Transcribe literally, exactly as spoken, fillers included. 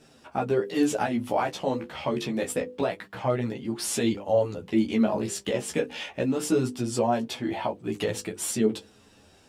Uh, there is a Viton coating, that's that black coating that you'll see on the M L S gasket, and this is designed to help the gasket seal